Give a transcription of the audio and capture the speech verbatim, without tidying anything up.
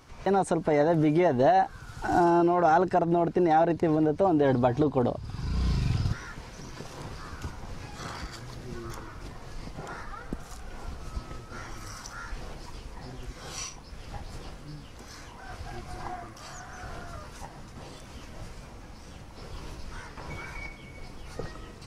ಏನೋ ಸ್ವಲ್ಪ ಎದೆ ಬಿಗಿಯದೆ ನೋಡು ಹಾಲು ಕರೆದು ನೋಡ್ತೀನಿ ಯಾವ ರೀತಿ ಬಂದತ್ತೋ ಒಂದೆರಡು ಬಾಟ್ಲು ಕೊಡು.